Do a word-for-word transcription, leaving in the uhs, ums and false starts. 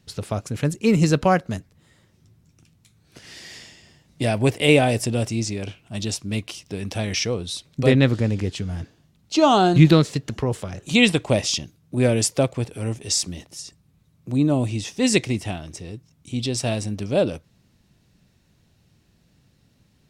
to Fox and Friends in his apartment. Yeah, with A I, it's a lot easier. I just make the entire shows. But they're never going to get you, man. John, you don't fit the profile. Here's the question. We are stuck with Irv Smith. We know he's physically talented. He just hasn't developed.